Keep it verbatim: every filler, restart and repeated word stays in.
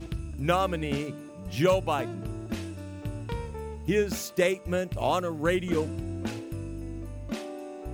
nominee, Joe Biden. His statement on a radio